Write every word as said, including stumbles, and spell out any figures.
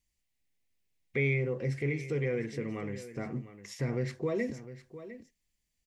Pero es que la historia del ser humano está, ¿sabes cuál es?